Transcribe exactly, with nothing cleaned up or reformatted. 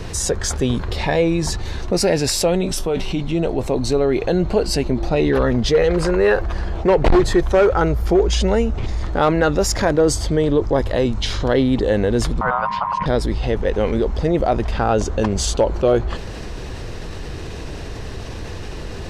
sixty Ks. Looks like it has a Sony Explode head unit with auxiliary input, so you can play your own jams in there. Not Bluetooth though, unfortunately. Um, now this car does to me look like a trade-in. It is with the cars we have at the moment. We've got plenty of other cars in stock though.